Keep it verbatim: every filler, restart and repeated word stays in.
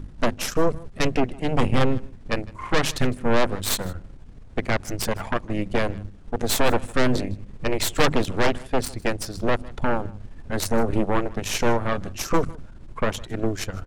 That truth entered into him and crushed him forever, sir, the captain said hotly again, with a sort of frenzy, and he struck his right fist against his left palm, as though he wanted to show how the truth crushed Ilusha.